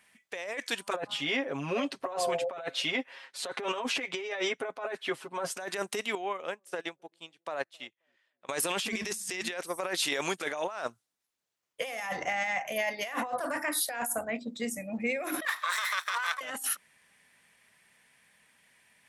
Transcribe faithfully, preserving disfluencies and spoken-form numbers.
perto de Paraty, muito próximo de Paraty, só que eu não cheguei aí para Paraty, eu fui para uma cidade anterior, antes ali um pouquinho de Paraty, mas eu não cheguei a descer direto para Paraty. É muito legal lá? É, é, é ali é a rota da cachaça, né, que dizem no Rio.